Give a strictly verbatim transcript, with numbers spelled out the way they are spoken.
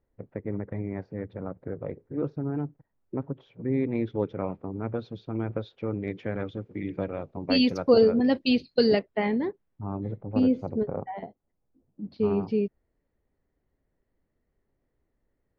लगता है कि मैं कहीं ऐसे चलाते हुए बाइक, क्योंकि उस समय ना मैं कुछ भी नहीं सोच रहा होता हूँ, मैं बस उस समय बस जो नेचर है उसे फील कर रहा था बाइक चलाते पीसफुल, चलाते। मतलब पीसफुल लगता है ना। हाँ मुझे बहुत पीस अच्छा लगता है। मिलता है। जी हाँ। जी।